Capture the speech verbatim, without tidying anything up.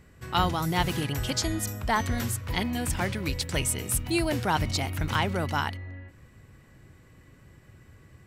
All while navigating kitchens, bathrooms, and those hard-to-reach places. You and Brava Jet from iRobot.